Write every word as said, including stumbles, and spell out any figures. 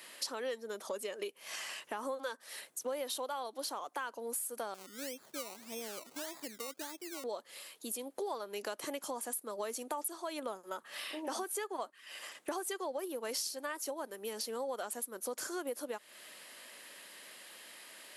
常认真的投简历。然后呢，我也收到了不少大公司的面试，还有还有很多家，就是我已经过了那个 technical assessment， 我已经到最后一轮了。嗯、然后结果，然后结果我以为十拿九稳的面试，因为我的 assessment 做特别特别。